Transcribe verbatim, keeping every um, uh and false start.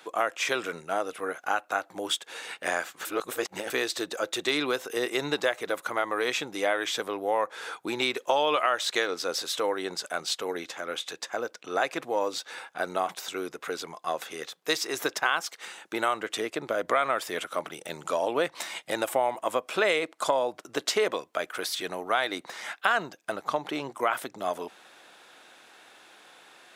our children, now that we're at that most uh, phase to, uh, to deal with in the decade of commemoration, the Irish Civil War, we need all our skills as historians and storytellers to tell it like it was and not through the prism of hate. This is the task being undertaken by Branagh Theatre Company in Galway in the form of a play called The Table by Christian O'Reilly and an accompanying graphic novel